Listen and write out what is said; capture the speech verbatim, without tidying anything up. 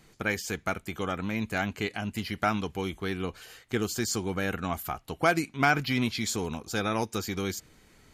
espresse particolarmente, anche anticipando poi quello che lo stesso governo ha fatto. Quali margini ci sono se la lotta si dovesse